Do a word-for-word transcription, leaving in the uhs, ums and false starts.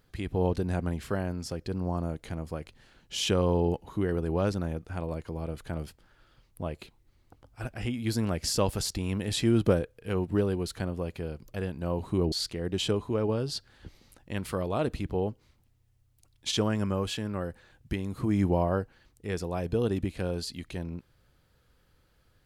people, didn't have many friends, like didn't want to kind of like show who I really was. And I had, had like a lot of kind of like, I, I hate using like self-esteem issues, but it really was kind of like a, I didn't know who I was, scared to show who I was. And for a lot of people, showing emotion or being who you are is a liability because you can